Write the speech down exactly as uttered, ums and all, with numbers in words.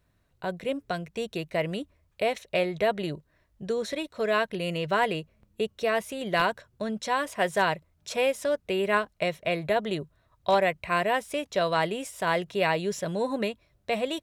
अग्रिम पंक्ति के कर्मी एफ़ एल डब्ल्यू, दूसरी खुराक लेने वाले इक्यासी लाख उनचास हजार छः सौ तेरह एफ़ एल डब्ल्यू और अठारह से चौवालीस साल के आयु समूह में पहली